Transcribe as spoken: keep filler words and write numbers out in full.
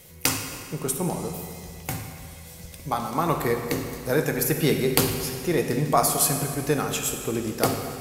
In questo modo, man mano che darete questi pieghi, sentirete l'impasto sempre più tenace sotto le dita.